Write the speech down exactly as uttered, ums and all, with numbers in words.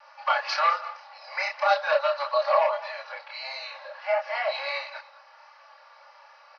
Marisol, mi padre ha dato il padrone, tranquilla. Sì, sì.